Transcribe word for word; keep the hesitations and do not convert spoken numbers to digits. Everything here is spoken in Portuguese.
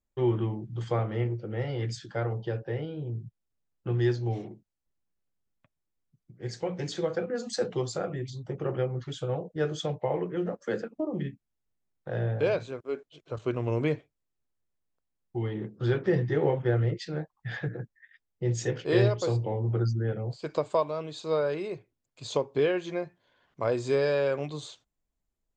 do, do, do Flamengo também, eles ficaram aqui até em, no mesmo. Eles, con- eles ficam até no mesmo setor, sabe? Eles não têm problema muito com isso, não. E a do São Paulo, eu já fui até no Morumbi. É, você já foi, já foi no Morumbi? Foi. O Cruzeiro perdeu, obviamente, né? A gente sempre É, perde pro rapaz, São Paulo no Brasileirão. você tá falando isso aí, que só perde, né? Mas é um dos